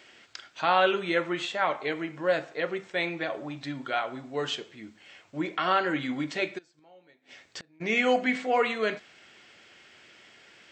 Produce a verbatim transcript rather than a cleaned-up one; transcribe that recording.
Hallelujah. Every shout, every breath, everything that we do, God, we worship you. We honor you. We take this moment to kneel before you and